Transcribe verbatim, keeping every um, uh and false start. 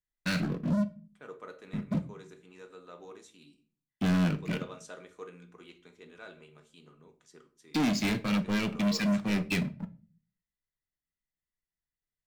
¿no? Claro, para tener mejores definidas las labores y claro, poder claro. avanzar mejor en el proyecto en general, me imagino, ¿no? Que se, se, sí, sí, es para poder optimizar mejor el tiempo.